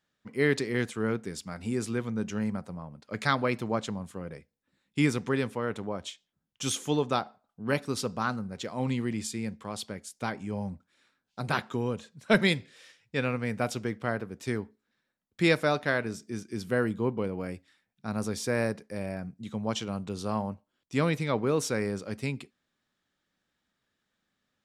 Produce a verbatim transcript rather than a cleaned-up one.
ear to ear throughout this, man. He is living the dream at the moment. I can't wait to watch him on Friday. He is a brilliant fighter to watch. Just full of that reckless abandon that you only really see in prospects that young and that good. I mean, you know what I mean? That's a big part of it too. P F L card is is is very good, by the way. And as I said, um, you can watch it on DAZN. The only thing I will say is I think